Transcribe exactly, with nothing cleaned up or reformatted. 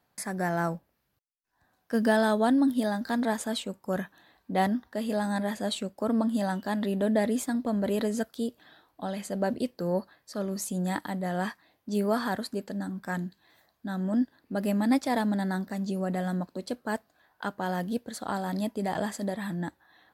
rasa galau. Kegalauan menghilangkan rasa syukur, dan kehilangan rasa syukur menghilangkan ridho dari Sang Pemberi rezeki. Oleh sebab itu, solusinya adalah jiwa harus ditenangkan. Namun, bagaimana cara menenangkan jiwa dalam waktu cepat? Apalagi persoalannya tidaklah sederhana.